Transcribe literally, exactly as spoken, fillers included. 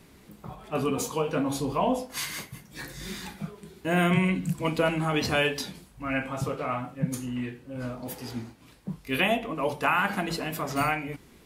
Also das scrollt dann noch so raus. ähm, und dann habe ich halt mein Passwort da irgendwie äh, auf diesem Gerät. Und auch da kann ich einfach sagen,